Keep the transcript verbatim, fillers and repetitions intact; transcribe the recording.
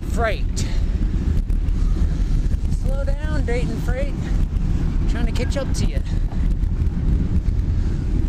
Freight. Slow down, Dayton Freight. I'm trying to catch up to you.